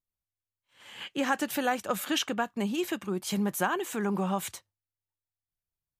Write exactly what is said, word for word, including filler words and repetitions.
Ihr hattet vielleicht auf frisch gebackene Hefebrötchen mit Sahnefüllung gehofft.